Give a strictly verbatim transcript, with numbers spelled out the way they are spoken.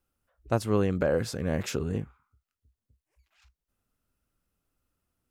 That's really embarrassing, actually.